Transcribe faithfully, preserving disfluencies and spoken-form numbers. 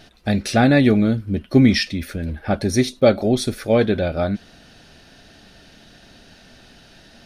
Ein kleiner Junge mit Gummistiefeln hatte sichtbar große Freude daran